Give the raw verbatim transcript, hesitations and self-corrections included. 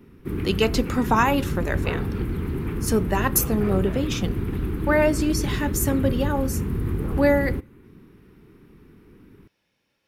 They get to provide for their family. So that's their motivation. Whereas you have somebody else where